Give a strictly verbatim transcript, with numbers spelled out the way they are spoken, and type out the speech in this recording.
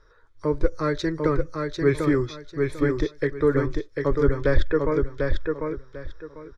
of the archenton will fuse with the ectoderm of the blastocoll.